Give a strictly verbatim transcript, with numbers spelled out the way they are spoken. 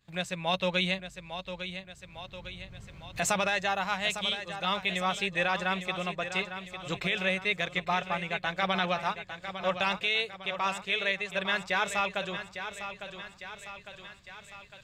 से मौत हो गई है से मौत हो गई है से मौत हो गई है ऐसा बताया जा रहा है कि उस गांव के निवासी देराज राम के दोनों बच्चे जो खेल रहे थे, घर के बाहर पानी का टांका बना हुआ था और टांके के पास खेल रहे थे। इस दरमियान चार साल का जो चार साल का जो चार साल का जो चार साल का